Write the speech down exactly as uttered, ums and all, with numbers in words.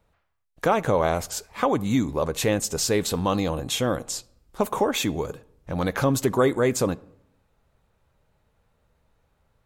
Geico asks, how would you love a chance to save some money on insurance? Of course you would. And when it comes to great rates on it...